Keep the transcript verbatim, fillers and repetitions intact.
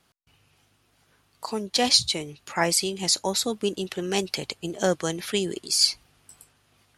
Congestion pricing has also been implemented in urban freeways.